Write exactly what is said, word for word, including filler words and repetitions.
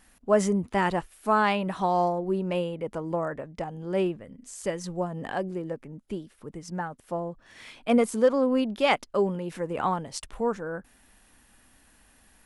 "Wasn't that a fine haul we made at the Lord of Dunlavin's?" says one ugly-looking thief with his mouth full, "and it's little we'd get only for the honest porter."